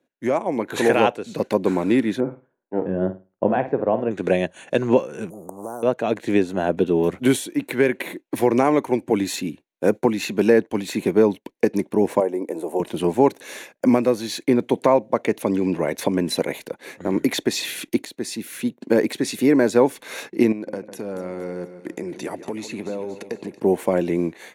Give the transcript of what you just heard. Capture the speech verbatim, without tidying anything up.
Ja, omdat ik geloof dat, dat dat de manier is. Hè. Ja. Ja. Om echt een verandering te brengen. En welke activisme hebben we door? Dus ik werk voornamelijk rond politie. Hè, politiebeleid, politiegeweld, ethnic profiling enzovoort enzovoort. Maar dat is in het totaalpakket van human rights, van mensenrechten. Um, ik, specif- ik, specifiek, uh, ik specifieer mijzelf in het, uh, in het ja, politiegeweld, ethnic profiling,